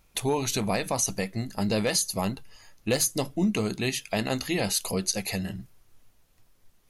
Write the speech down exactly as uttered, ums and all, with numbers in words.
historische Weihwasserbecken an der Westwand lässt noch undeutlich ein Andreaskreuz erkennen.